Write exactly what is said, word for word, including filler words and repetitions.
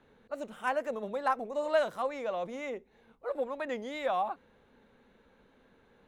แล้วสุดท้ายแล้วเกิดผมไม่รักผมก็ต้องเลิกกับเขาอีกเหรอพี่แล้วผมต้องเป็นอย่างนี้เหรอ